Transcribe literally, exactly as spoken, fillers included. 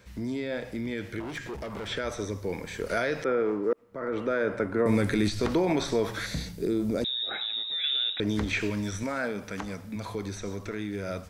не имеют привычку обращаться за помощью. А это порождает огромное количество домыслов. Они ничего не знают, они находятся в отрыве от